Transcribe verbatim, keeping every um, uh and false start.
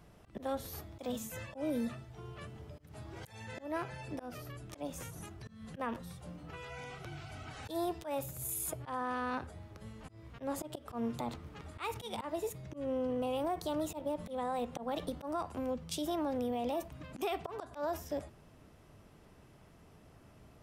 dos, tres. Uy. uno, dos, tres. Vamos. Y pues, uh, no sé qué contar. Ah, es que a veces mmm, me vengo aquí a mi servidor privado de Tower y pongo muchísimos niveles. Pongo todos